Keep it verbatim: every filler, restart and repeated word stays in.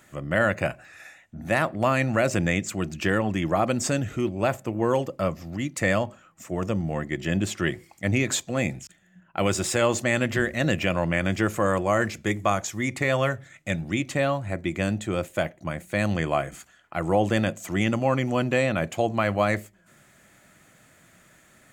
of America. That line resonates with Gerald E. Robinson, who left the world of retail for the mortgage industry. And he explains, I was a sales manager and a general manager for a large big box retailer, and retail had begun to affect my family life. I rolled in at three in the morning one day and I told my wife,